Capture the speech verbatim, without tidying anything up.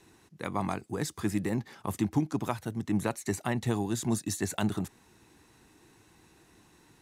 der war mal U S-Präsident, auf den Punkt gebracht hat mit dem Satz, des einen Terrorismus ist des anderen